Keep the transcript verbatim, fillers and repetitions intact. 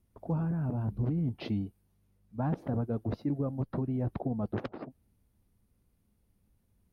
ko hari abantu benshi basabaga gushyirwamo turiya twuma dufasha